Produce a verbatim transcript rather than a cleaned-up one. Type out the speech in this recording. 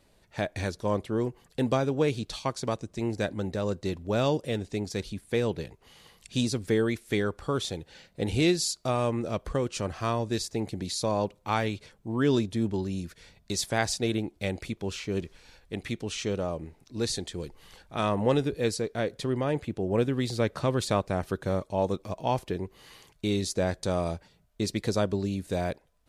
ha- has gone through. And by the way, he talks about the things that Mandela did well and the things that he failed in. He's a very fair person, and his um, approach on how this thing can be solved, I really do believe is fascinating, and people should and people should um, listen to it. Um, one of the as I, I, to remind people, one of the reasons I cover South Africa all the uh, often is that uh, is because I believe that